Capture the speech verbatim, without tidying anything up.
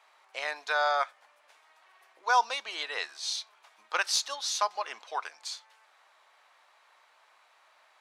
And, uh, well, maybe it is, but it's still somewhat important.